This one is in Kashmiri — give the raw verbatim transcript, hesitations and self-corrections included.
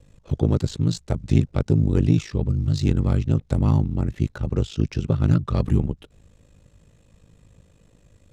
حکومتس منٛز تبدیلی پتہٕ مٲلی شعبن منٛز ینہٕ واجنٮ۪و تمام منفی خبرو سۭتۍ چھُس بہٕ ہنا گابریومُت۔